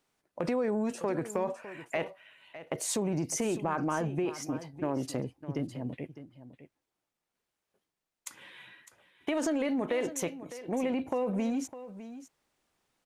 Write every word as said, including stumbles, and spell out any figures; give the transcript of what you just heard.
Og det var jo udtrykket for, at, at soliditet var et meget væsentligt nøgletal i den her model. Det var sådan lidt modelteknisk. Nu vil jeg lige prøve at vise